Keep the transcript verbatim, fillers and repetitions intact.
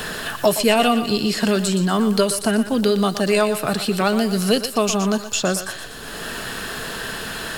ofiarom i ich rodzinom dostępu do materiałów archiwalnych wytworzonych przez